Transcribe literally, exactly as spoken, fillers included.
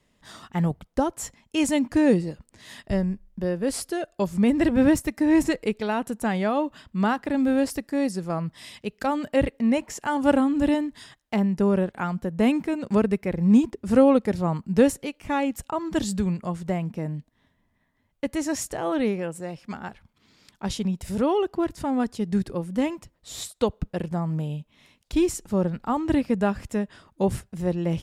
En ook dat is een keuze. Een bewuste of minder bewuste keuze, ik laat het aan jou. Maak er een bewuste keuze van. Ik kan er niks aan veranderen en door er aan te denken word ik er niet vrolijker van. Dus ik ga iets anders doen of denken. Het is een stelregel, zeg maar. Als je niet vrolijk wordt van wat je doet of denkt, stop er dan mee. Kies voor een andere gedachte of verleg